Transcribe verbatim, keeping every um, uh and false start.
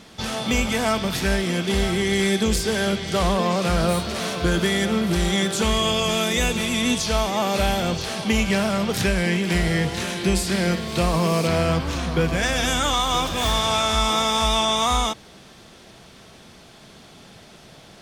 میگم خیلی دوست دارم، ببین بی جای بیچارم. میگم خیلی دوست دارم، بده